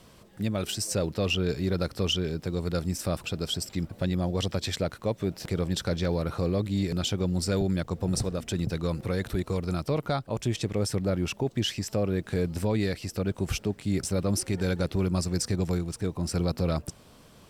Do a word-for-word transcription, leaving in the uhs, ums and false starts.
Niemal wszyscy autorzy i redaktorzy tego wydawnictwa, przede wszystkim pani Małgorzata Cieślak-Kopyt, kierowniczka działu archeologii naszego muzeum, jako pomysłodawczyni tego projektu i koordynatorka. Oczywiście profesor Dariusz Kupisz, historyk, dwoje historyków sztuki z radomskiej delegatury Mazowieckiego Wojewódzkiego Konserwatora.